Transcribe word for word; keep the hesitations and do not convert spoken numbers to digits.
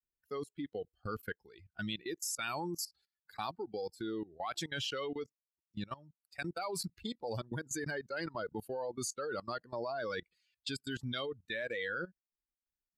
those people perfectly. I mean, it sounds comparable to watching a show with, you know, ten thousand people on Wednesday Night Dynamite before all this started. I'm not going to lie. Like, just there's no dead air.